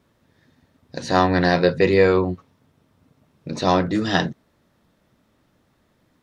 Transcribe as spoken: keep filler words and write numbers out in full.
That's how I'm gonna have the video. That's how I do have